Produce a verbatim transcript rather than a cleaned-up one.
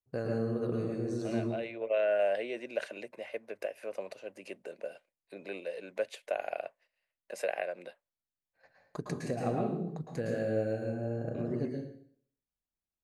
انا الزوم. ايوه، هي دي اللي خلتني احب بتاع فيفا تمنتاشر دي جدا بقى. ال- الباتش بتاع كاس العالم ده. كنت بتلعبه كنت آه، لما دي كانت